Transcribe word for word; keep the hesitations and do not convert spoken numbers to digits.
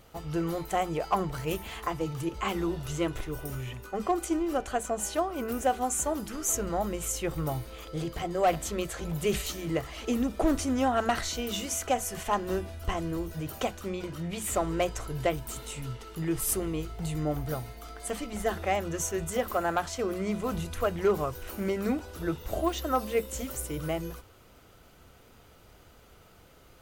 de montagnes ambrées avec des halos bien plus rouges. On continue notre ascension et nous avançons doucement mais sûrement. Les panneaux altimétriques défilent et nous continuons à marcher jusqu'à ce fameux panneau des quatre mille huit cents mètres d'altitude, le sommet du Mont Blanc. Ça fait bizarre quand même de se dire qu'on a marché au niveau du toit de l'Europe. Mais nous, le prochain objectif, c'est même